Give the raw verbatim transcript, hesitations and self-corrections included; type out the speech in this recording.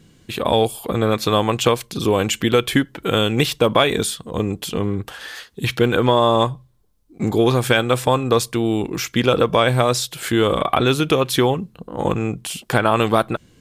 auch in der Nationalmannschaft so ein Spielertyp äh, nicht dabei ist. Und ähm, ich bin immer ein großer Fan davon, dass du Spieler dabei hast für alle Situationen. Und keine Ahnung, wir hatten